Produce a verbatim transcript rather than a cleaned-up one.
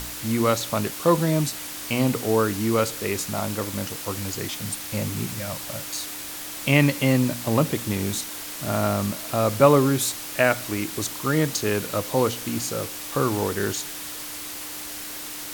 U S-funded programs and or U S-based non-governmental organizations and media outlets. And in Olympic news, um, a Belarus athlete was granted a Polish visa per Reuters